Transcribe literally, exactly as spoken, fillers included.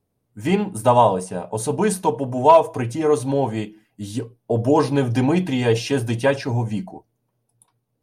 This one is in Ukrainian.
Він, здавалося, особисто побував при тій розмові й обожнив Димитрія ще з дитячого віку.